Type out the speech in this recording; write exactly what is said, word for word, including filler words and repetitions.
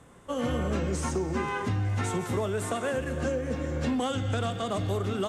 Sufro al saberte maltratada por la